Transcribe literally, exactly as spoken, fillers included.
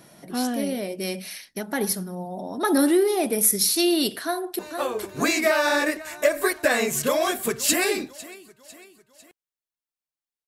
たりしはい。て、で、やっぱりその、まあ、ノルウェーですし、環境、環境 We got it. Everything's going for cheap.